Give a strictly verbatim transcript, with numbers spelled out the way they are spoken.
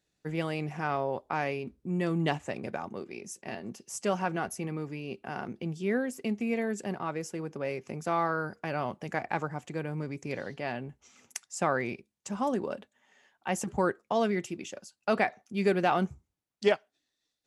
revealing how I know nothing about movies and still have not seen a movie um, in years in theaters. And obviously with the way things are, I don't think I ever have to go to a movie theater again. Sorry to Hollywood. I support all of your T V shows. Okay. You good with that one? Yeah.